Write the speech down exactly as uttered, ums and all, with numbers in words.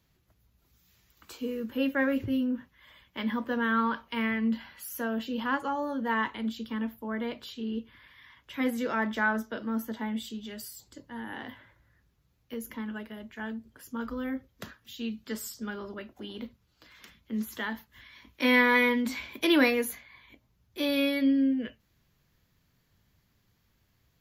to pay for everything and help them out. And so she has all of that and she can't afford it. She tries to do odd jobs, but most of the time she just uh, is kind of like a drug smuggler. She just smuggles like weed and stuff. And anyways, in